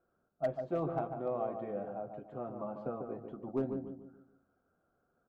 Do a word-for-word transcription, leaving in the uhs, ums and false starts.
I still have no idea how to turn myself into the wind.